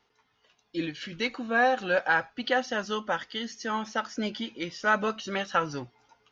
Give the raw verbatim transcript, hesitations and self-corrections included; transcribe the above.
Il fut découvert le à Picassiazo par Christian Szarnicki et Sławomir Meszerzo.